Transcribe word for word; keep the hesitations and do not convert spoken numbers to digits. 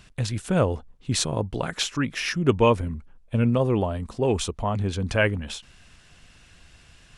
As he fell, he saw a black streak shoot above him and another lion close upon his antagonist.